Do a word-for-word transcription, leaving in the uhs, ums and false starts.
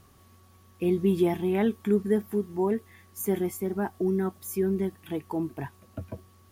El Villarreal Club de Fútbol se reserva una opción de recompra.